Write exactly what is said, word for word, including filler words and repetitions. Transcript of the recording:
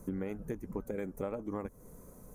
di poter entrare ad una